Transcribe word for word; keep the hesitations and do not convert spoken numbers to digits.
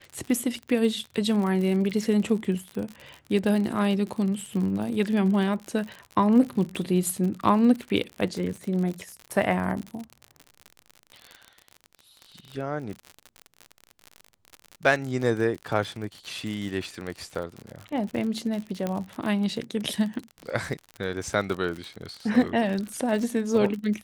spesifik bir acım var diyelim. Biri seni çok üzdü. Ya da hani aile konusunda ya da bilmiyorum hayatta anlık mutlu değilsin. Anlık bir acıyı silmek ise eğer bu. Yani ben yine de karşımdaki kişiyi iyileştirmek isterdim ya. Evet, benim için net bir cevap. Aynı şekilde. Öyle, sen de böyle düşünüyorsun sanırım. Evet, sadece seni zorlamak